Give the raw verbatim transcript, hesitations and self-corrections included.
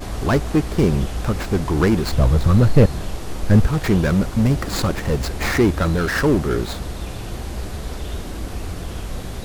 like the king, touch the greatest of us on the head, and touching them make such heads shake on their shoulders.